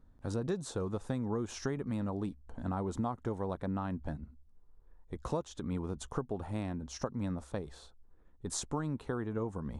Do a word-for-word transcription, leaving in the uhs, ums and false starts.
As I did so, the thing rose straight at me in a leap, and I was knocked over like a ninepin. It clutched at me with its crippled hand and struck me in the face. Its spring carried it over me,